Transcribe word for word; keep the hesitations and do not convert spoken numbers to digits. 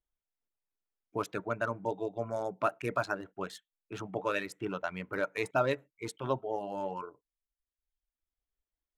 Pues te cuentan un poco cómo pa qué pasa después. Es un poco del estilo también, pero esta vez es todo por